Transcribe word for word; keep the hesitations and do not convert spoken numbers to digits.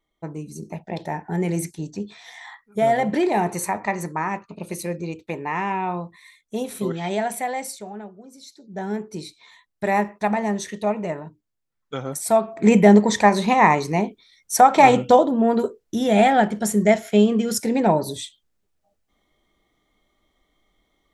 Davis interpreta a Annelise Keating. E aí ela é Aham. brilhante, sabe? Carismática, professora de direito penal, enfim. Aí Oxe. ela seleciona alguns estudantes para trabalhar no escritório dela, Aham. só lidando com os casos reais, né? Só que aí Aham. todo mundo, e ela, tipo assim, defende os criminosos.